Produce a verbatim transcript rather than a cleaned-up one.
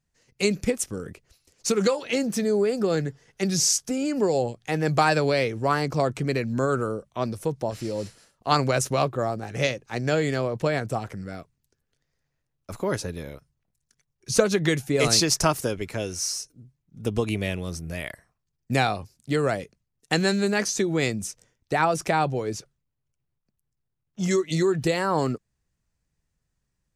in Pittsburgh. So to go into New England and just steamroll, and then, by the way, Ryan Clark committed murder on the football field on Wes Welker on that hit. I know you know what play I'm talking about. Of course I do. Such a good feeling. It's just tough, though, because the boogeyman wasn't there. No, you're right. And then the next two wins, Dallas Cowboys, you're, you're down